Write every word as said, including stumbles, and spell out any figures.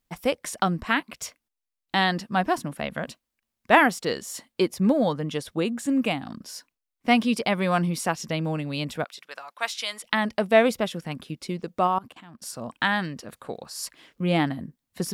Ethics Unpacked, and my personal favourite, Barristers, It's More Than Just Wigs and Gowns. Thank you to everyone whose Saturday morning we interrupted with our questions, and a very special thank you to the Bar Council and, of course, Rhiannon for